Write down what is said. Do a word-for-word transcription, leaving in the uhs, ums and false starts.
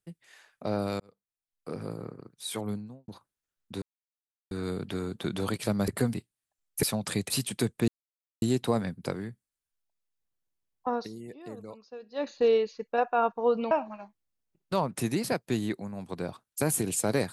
euh, euh, sur le nombre de, de, de, de, de réclamations comme des réclamations traitées. Si tu te payais toi-même, t'as vu? Ah, c'est Et, et dur. là, Donc ça veut dire que c'est c'est pas par rapport au nombre. Voilà. non, t'es déjà payé au nombre d'heures. Ça, c'est le salaire.